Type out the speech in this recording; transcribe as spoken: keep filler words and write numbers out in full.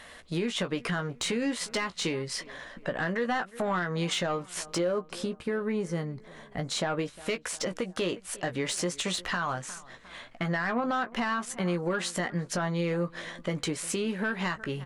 You shall become two statues, but under that form you shall still keep your reason, and shall be fixed at the gates of your sister's palace. And I will not pass any worse sentence on you than to see her happy.